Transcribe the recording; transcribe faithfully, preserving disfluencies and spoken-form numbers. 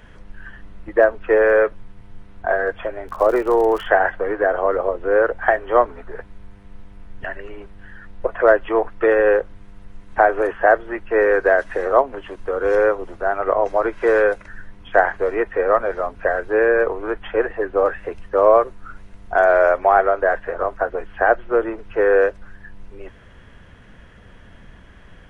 دیدم که چنین کاری رو شهرداری در حال حاضر انجام میده. یعنی با توجه به فضای سبزی که در تهران وجود داره، حدوداً آماری که شهرداری تهران اعلام کرده حدود چهل هزار هکتار ما الان در تهران فضای سبز داریم که